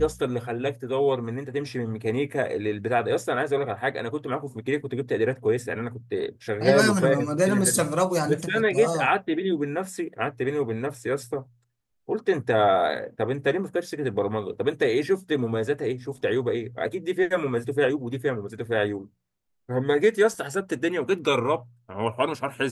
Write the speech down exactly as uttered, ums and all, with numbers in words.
يا اسطى اللي خلاك تدور من ان انت تمشي من ميكانيكا للبتاع ده؟ يا اسطى انا عايز اقول لك على حاجه، انا كنت معاكم في ميكانيكا كنت جبت تقديرات كويسه، يعني انا كنت ايوه شغال ايوه، ما انا وفاهم ما ده اللي الدنيا حلوه. مستغربه يعني، انت بس انا كنت جيت اه. قعدت بيني وبين نفسي، قعدت بيني وبين نفسي يا اسطى، قلت انت، طب انت ليه ما فكرتش سكه البرمجه؟ طب انت ايه شفت مميزاتها ايه؟ شفت عيوبها ايه؟ اكيد دي فيها مميزات وفيها عيوب، ودي فيها مميزات وفيها عيوب. لما جيت يا اسطى حسبت الدنيا وجيت جربت، هو الحوار مش حوار